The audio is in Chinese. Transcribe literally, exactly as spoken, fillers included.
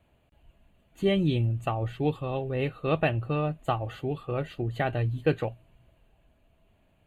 尖颖早熟禾为禾本科早熟禾属下的一个种。